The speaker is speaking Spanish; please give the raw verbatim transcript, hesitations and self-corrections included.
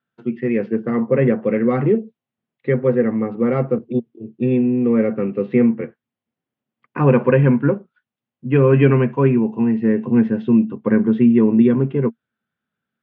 pizzerías que estaban por allá, por el barrio, que pues eran más baratas y, y no era tanto siempre. Ahora, por ejemplo, yo, yo no me cohíbo con ese, con ese asunto. Por ejemplo, si yo un día me quiero